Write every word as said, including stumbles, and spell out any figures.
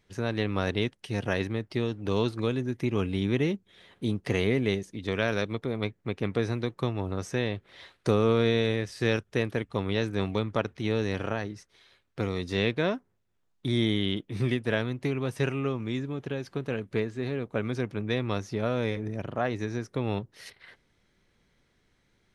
Arsenal y el Madrid, que Rice metió dos goles de tiro libre increíbles. Y yo la verdad me, pe- me, me quedé pensando como, no sé, todo es suerte, entre comillas, de un buen partido de Rice. Pero llega y literalmente vuelve a hacer lo mismo otra vez contra el P S G, lo cual me sorprende demasiado de, de Rice. Ese es como...